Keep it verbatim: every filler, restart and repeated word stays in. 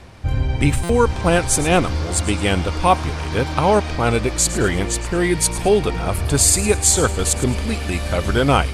Before plants and animals began to populate it, our planet experienced periods cold enough to see its surface completely covered in ice.